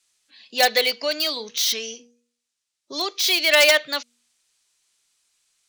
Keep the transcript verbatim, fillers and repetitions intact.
Я далеко не лучший. Лучший, вероятно,